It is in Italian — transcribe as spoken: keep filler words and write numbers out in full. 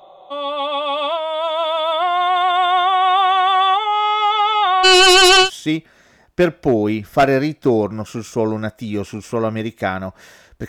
per poi fare ritorno sul suolo natio, sul suolo americano,